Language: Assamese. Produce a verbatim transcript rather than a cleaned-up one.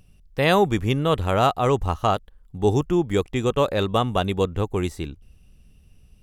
তেওঁ বিভিন্ন ধাৰা আৰু ভাষাত বহুতো ব্যক্তিগত এলবাম বাণীবদ্ধ কৰিছিল।